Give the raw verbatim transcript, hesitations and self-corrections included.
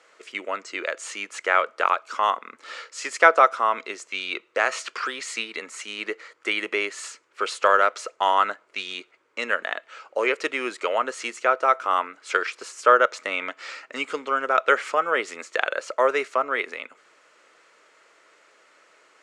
if you want to, at seed scout dot com. seed scout dot com is the best pre-seed and seed database for startups on the internet. All you have to do is go onto seed scout dot com, search the startup's name, and you can learn about their fundraising status. Are they fundraising?